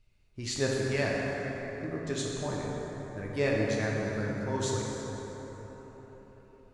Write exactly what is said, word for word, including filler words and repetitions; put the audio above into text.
He sniffed again. He looked disappointed, and again he examined it very closely.